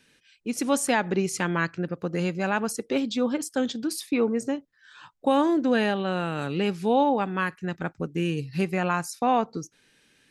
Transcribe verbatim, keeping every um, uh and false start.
E se você abrisse a máquina para poder revelar, você perdia o restante dos filmes, né? Quando ela levou a máquina para poder revelar as fotos,